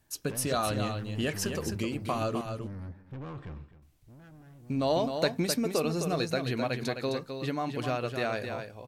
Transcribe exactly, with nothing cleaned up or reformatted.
Speciálně, Speciálně. Jak se to jak u gay páru... No, no, tak my tak jsme my to rozeznali tak, že Marek řekl, řekl, že mám požádat já jeho. jeho.